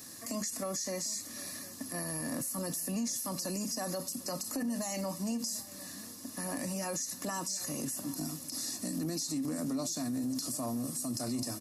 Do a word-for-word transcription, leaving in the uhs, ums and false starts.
proces uh, van het verlies van Talita, dat, dat kunnen wij nog niet uh, een juiste plaats geven. Ja. De mensen die belast zijn in dit geval van Talita,